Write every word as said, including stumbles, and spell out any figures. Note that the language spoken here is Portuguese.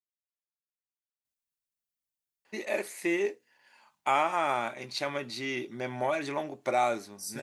E é ser a a gente chama de memória de longo prazo, né.